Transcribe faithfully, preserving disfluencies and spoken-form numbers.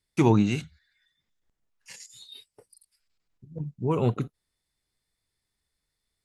십억이지? 뭘, 어, 그,